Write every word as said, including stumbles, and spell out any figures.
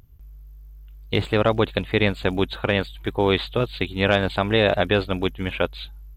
Если в работе Конференция будет сохраняться тупиковая ситуация, Генеральная Ассамблея обязана будет вмешаться.